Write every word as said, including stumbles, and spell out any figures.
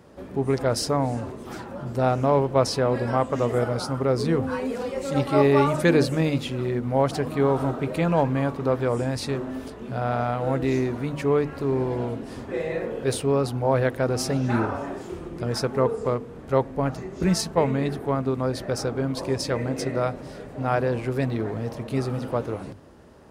Publicação da nova parcial do Mapa da Violência no Brasil, em que, infelizmente, mostra que houve um pequeno aumento da violência, ah, onde vinte e oito pessoas morrem a cada cem mil. Então isso é preocupa, preocupante, principalmente quando nós percebemos que esse aumento se dá na área juvenil, entre quinze e vinte e quatro anos.